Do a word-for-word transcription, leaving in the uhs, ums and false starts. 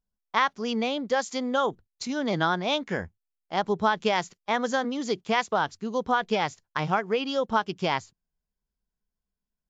aptly named Dustin Nope. Tune in on Anchor, Apple Podcast, Amazon Music, Castbox, Google Podcast, iHeartRadio, Pocket Cast,